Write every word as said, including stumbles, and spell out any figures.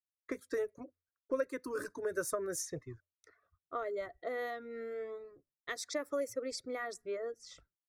O que é que tu tens, qual é que é a tua recomendação nesse sentido? Olha, hum, acho que já falei sobre isto milhares de vezes,